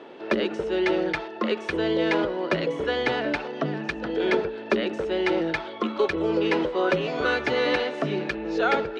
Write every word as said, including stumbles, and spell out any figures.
Excellent, excellent, excellent, mm, excellent. You go put me for emergency. Shorty.